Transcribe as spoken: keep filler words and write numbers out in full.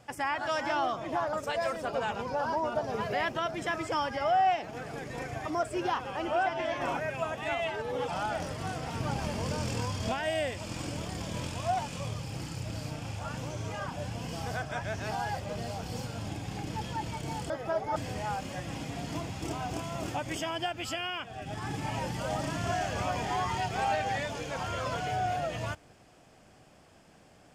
side हो जाओ छोड़ सकदा रे तो पीछे पीछे हो जाओ ओए मौसी क्या इन पीछे भाई अब पीछे आ जा पीछे